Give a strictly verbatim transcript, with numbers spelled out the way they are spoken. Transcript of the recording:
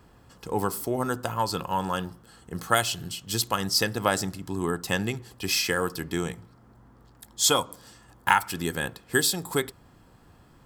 to over four hundred thousand online impressions just by incentivizing people who are attending to share what they're doing. So, after the event, here's some quick